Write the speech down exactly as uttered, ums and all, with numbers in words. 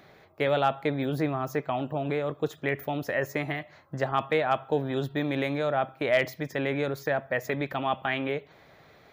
केवल आपके व्यूज़ ही वहाँ से काउंट होंगे। और कुछ प्लेटफॉर्म्स ऐसे हैं जहाँ पे आपको व्यूज़ भी मिलेंगे और आपकी एड्स भी चलेगी और उससे आप पैसे भी कमा पाएंगे।